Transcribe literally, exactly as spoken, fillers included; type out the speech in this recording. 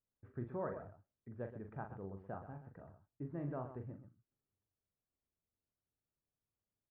Pretoria, executive capital of South Africa, is named after him.